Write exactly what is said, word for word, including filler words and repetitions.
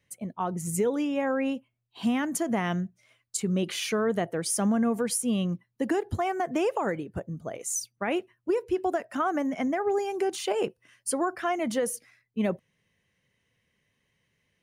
an auxiliary hand to them to make sure that there's someone overseeing the good plan that they've already put in place, right? We have people that come and, and they're really in good shape. So we're kind of just, you know,